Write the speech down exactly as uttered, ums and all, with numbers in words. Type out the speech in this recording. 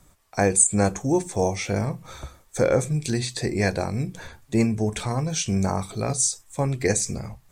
Als Naturforscher veröffentlichte er dann den Botanischen Nachlass von Geßner.